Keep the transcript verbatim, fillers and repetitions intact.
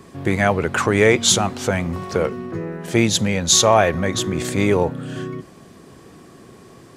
Being able to create something that feeds me inside, makes me feel